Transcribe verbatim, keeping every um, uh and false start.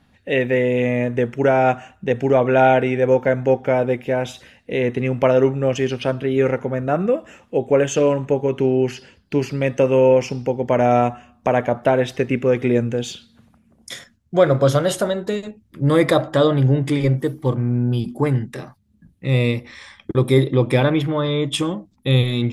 eh, de, de, pura, de puro hablar y de boca en boca de que has eh, tenido un par de alumnos y esos han ido recomendando? ¿O cuáles son un poco tus, tus métodos un poco para, para captar este tipo de clientes? Bueno, pues honestamente no he captado ningún cliente por mi cuenta. Eh, lo que, lo que ahora mismo he hecho, eh,